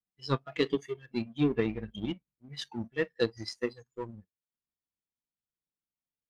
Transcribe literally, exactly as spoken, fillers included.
És el paquet ofimàtic lliure i gratuït més complet que existeix actualment.